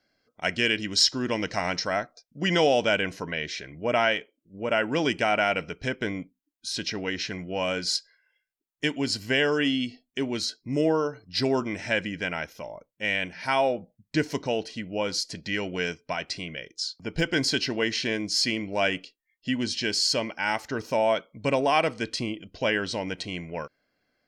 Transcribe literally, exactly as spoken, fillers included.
I get it, he was screwed on the contract. We know all that information. What I what I really got out of the Pippen situation was it was very, it was more Jordan heavy than I thought, and how difficult he was to deal with by teammates. The Pippen situation seemed like he was just some afterthought, but a lot of the team players on the team were.